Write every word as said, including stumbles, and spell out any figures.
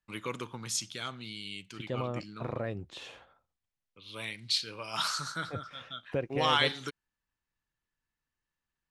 Non ricordo come si chiami, tu Si ricordi chiama il nome? Ranch. Ranch, va. Perché, per- Wild.